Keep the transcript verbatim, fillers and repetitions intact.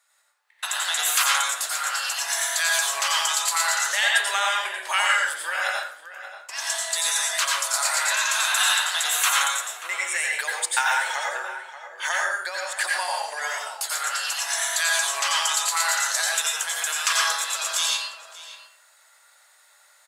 Natural on the perms, bruh. Niggas ain't ghosts. I heard. Heard ghosts. Come on, bruh.